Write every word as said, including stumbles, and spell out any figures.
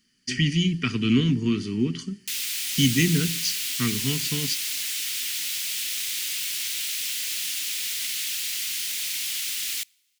suivi par de nombreux autres, qui dénotent un grand sens.